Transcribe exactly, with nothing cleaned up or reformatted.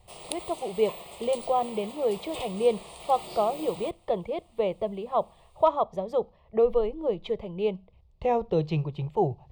quyết các vụ việc liên quan đến người chưa thành niên hoặc có hiểu biết cần thiết về tâm lý học, khoa học giáo dục đối với người chưa thành niên. Theo tờ trình của Chính phủ,